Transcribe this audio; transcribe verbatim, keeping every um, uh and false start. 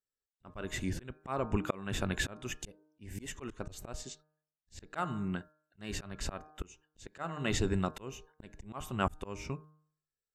να παρεξηγηθώ, είναι πάρα πολύ καλό να είσαι ανεξάρτητος και οι δύσκολες καταστάσεις σε κάνουν να είσαι ανεξάρτητος, σε κάνουν να είσαι δυνατός, να εκτιμάς τον εαυτό σου